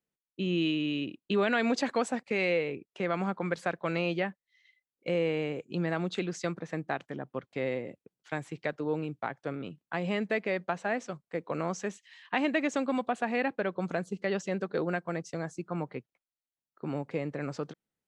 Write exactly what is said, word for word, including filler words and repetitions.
Y, y bueno, hay muchas cosas que, que vamos a conversar con ella eh, y me da mucha ilusión presentártela porque Francisca tuvo un impacto en mí. Hay gente que pasa eso, que conoces. Hay gente que son como pasajeras, pero con Francisca yo siento que hubo una conexión así como que, como que entre nosotros.